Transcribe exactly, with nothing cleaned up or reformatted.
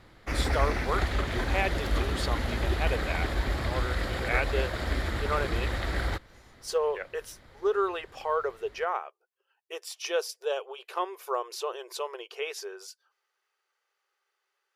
start working. You had to do something ahead of that in order, you had to, you know what I mean? So yeah. It's literally part of the job. It's just that we come from, so in so many cases,